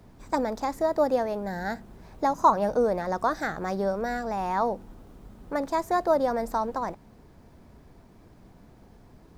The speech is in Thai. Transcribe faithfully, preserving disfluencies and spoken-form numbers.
แต่มันแค่เสื้อตัวเดียวเองนะแล้วของอย่างอื่นนะเราก็หามาเยอะมากแล้วมันแค่เสื้อตัวเดียวมันซ้อมต่อ